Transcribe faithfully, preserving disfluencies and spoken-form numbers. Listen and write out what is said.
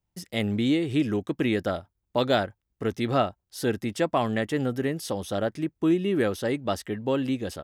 एन.बी.ए. ही लोकप्रियता, पगार, प्रतिभा, सर्तीच्या पावंड्याचे नदरेन संवसारांतली पयली वेवसायीक बास्केटबॉल लीग आसा.